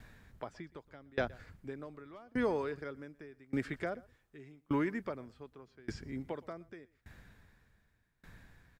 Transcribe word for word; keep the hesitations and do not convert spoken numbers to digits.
Pasitos cambia de nombre el barrio, es realmente dignificar, es incluir, y para nosotros es importante